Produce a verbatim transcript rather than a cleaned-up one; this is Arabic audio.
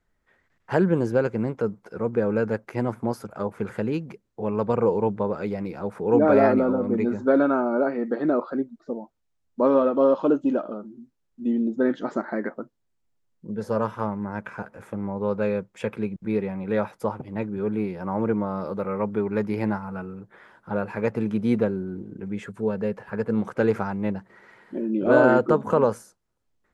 هل بالنسبة لك ان انت تربي اولادك هنا في مصر او في الخليج ولا بره اوروبا بقى، يعني او في لا اوروبا لا يعني لا لا، او امريكا؟ بالنسبه لي انا لا، هيبقى هنا او خليج طبعا. بره لا، بره خالص دي لا. دي بالنسبه لي مش احسن حاجه خالص. بصراحة معاك حق في الموضوع ده بشكل كبير. يعني ليا واحد صاحبي هناك بيقول لي انا عمري ما اقدر اربي ولادي هنا على ال... على الحاجات الجديدة اللي بيشوفوها ديت، الحاجات المختلفة عننا. يعني اه ب- طب يبقى- خلاص،